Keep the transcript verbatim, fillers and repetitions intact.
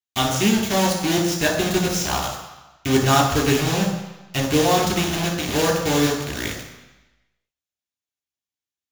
On seeing Charles Field step into the South, he would nod provisionally and go on to the end of the oratorial period.